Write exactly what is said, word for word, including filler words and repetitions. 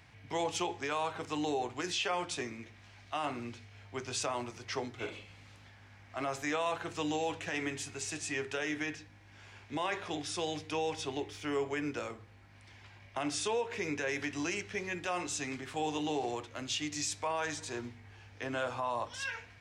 brought up the ark of the Lord with shouting and with the sound of the trumpet. And as the ark of the Lord came into the city of David, Michal, Saul's daughter, looked through a window and saw King David leaping and dancing before the Lord, and she despised him in her heart.